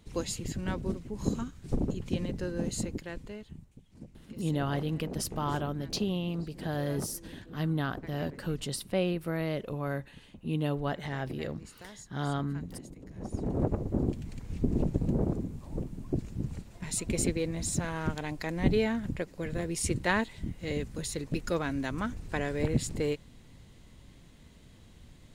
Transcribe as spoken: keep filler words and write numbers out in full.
pues hizo una burbuja y tiene todo ese cráter. You know, I didn't get the spot on the team because I'm not the coach's favorite or, you know, what have you. Um, Así que si vienes a Gran Canaria, recuerda visitar eh, pues el Pico Bandama para ver este